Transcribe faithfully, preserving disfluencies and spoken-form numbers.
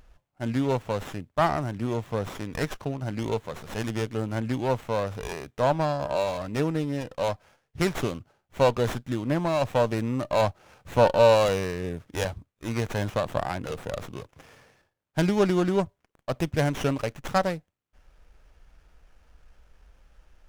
Han lyver for sit barn, han lyver for sin ekskone, han lyver for sig selv i virkeligheden, han lyver for øh, dommer og nævninge og hele tiden for at gøre sit liv nemmere og for at vinde og for at øh, ja, ikke tage ansvar for egen adfærd osv. Han lyver, lyver, lyver, og det bliver hans søn rigtig træt af.